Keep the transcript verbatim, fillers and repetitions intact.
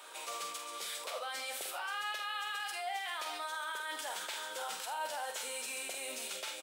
Wabanifake amandla ngaphakathi kimi